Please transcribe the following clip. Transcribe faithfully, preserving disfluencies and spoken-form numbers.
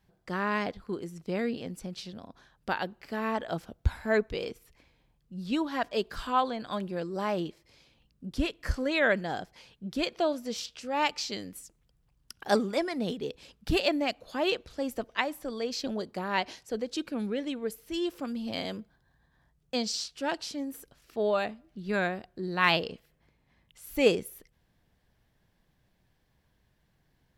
God who is very intentional, but a God of purpose. You have a calling on your life. Get clear enough. Get those distractions eliminated. Get in that quiet place of isolation with God so that you can really receive from him instructions for your life. Sis,